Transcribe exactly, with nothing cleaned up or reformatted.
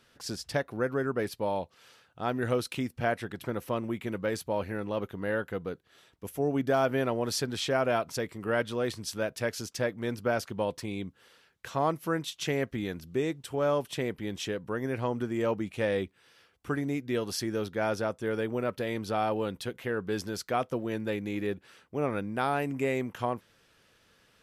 Texas Tech Red Raider Baseball. I'm your host, Keith Patrick. It's been a fun weekend of baseball here in Lubbock, America. But before we dive in, I want to send a shout-out and say congratulations to that Texas Tech men's basketball team. Conference champions, Big twelve championship, bringing it home to the L B K. Pretty neat deal to see those guys out there. They went up to Ames, Iowa, and took care of business, got the win they needed, went on a nine-game conference.